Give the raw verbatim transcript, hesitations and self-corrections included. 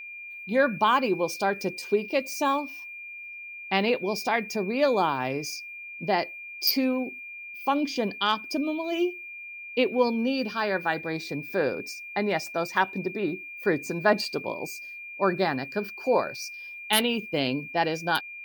your body will start to tweak itself, and it will start to realize that to function optimally, it will need higher vibration foods. And yes, those happen to be fruits and vegetables, organic, of course. Anything that is not